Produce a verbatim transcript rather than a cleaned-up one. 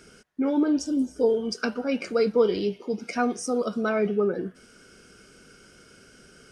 Normanton formed a breakaway body called the Council of Married Women.